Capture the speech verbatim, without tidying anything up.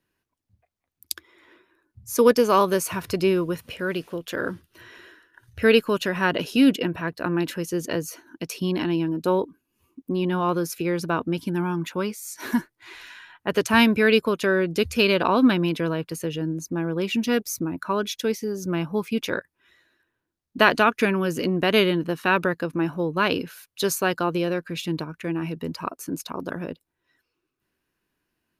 So, what does all this have to do with purity culture? Purity culture had a huge impact on my choices as a teen and a young adult. You know, all those fears about making the wrong choice? At the time, purity culture dictated all of my major life decisions, my relationships, my college choices, my whole future. That doctrine was embedded into the fabric of my whole life, just like all the other Christian doctrine I had been taught since toddlerhood.